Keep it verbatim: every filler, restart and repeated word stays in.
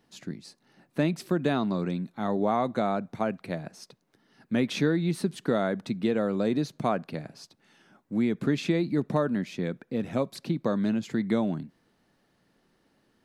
Thanks for downloading our Wow God podcast. Make sure you subscribe to get our latest podcast. We appreciate your partnership. It helps keep our ministry going.